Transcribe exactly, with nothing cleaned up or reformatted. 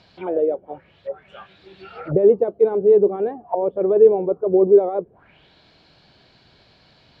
मिल जाएगी आपको। दिल्ली चाप के नाम से ये दुकान है और सरबत मोहब्बत का बोर्ड भी लगा है।